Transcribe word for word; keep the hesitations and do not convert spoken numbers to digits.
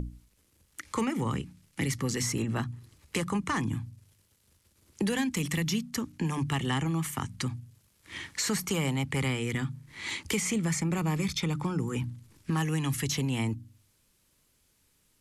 «Come vuoi», rispose Silva. «Ti accompagno». Durante il tragitto non parlarono affatto. Sostiene Pereira che Silva sembrava avercela con lui, ma lui non fece niente.